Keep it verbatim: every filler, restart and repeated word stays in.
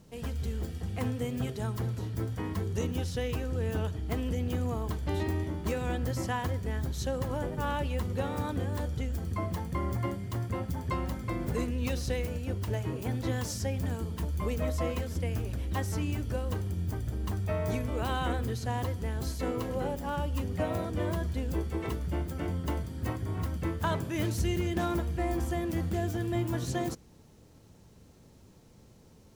You do, and then you don't. Then you say you will, and then you won't. You're undecided now, so what are you gonna do? Then you say you play and just say no. When you say you'll stay, I see you go. You are undecided now, so what are you gonna do? I've been sitting on a fence and it doesn't make much sense.